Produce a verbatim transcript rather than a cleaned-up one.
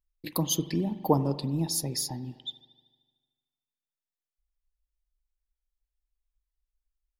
con su tía cuando tenía seis años.